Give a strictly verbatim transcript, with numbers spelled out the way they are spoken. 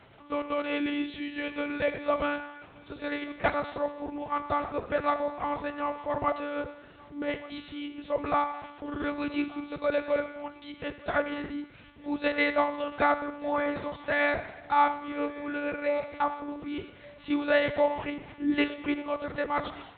Donner les sujets de l'examen. Ce serait une catastrophe pour nous en tant que pédagogues, enseignants, formateurs. Mais ici, nous sommes là pour revenir sur ce que l'école monde dit et très bien dit. Vous aider dans un cadre moins austère à mieux vous le réapproprier. Si vous avez compris l'esprit de notre démarche,